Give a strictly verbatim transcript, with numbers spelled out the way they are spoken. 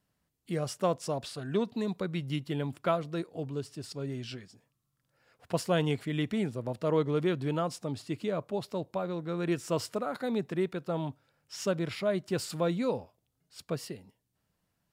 и остаться абсолютным победителем в каждой области своей жизни. В послании к Филиппийцам во второй главе в двенадцатом стихе апостол Павел говорит: «Со страхом и трепетом совершайте свое спасение».